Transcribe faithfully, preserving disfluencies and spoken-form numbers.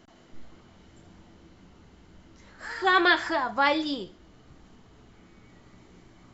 hamaha вали